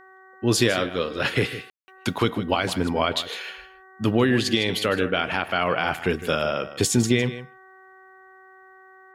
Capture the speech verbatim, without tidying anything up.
we'll see how it goes. The quick Wiseman watch. The Warriors game started about half hour after the Pistons game.